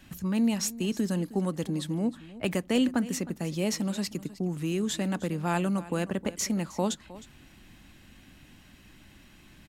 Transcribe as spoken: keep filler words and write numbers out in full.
Μαθημένοι αστεί του ιδονικού μοντερνισμού εγκατέλειπαν τις επιταγές ενός ασκητικού βίου σε ένα περιβάλλον όπου έπρεπε συνεχώς